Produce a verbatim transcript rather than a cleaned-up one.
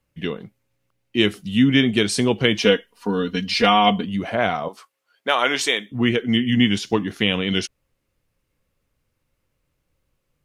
doing. If you didn't get a single paycheck for the job that you have, now I understand we ha- you need to support your family, and there's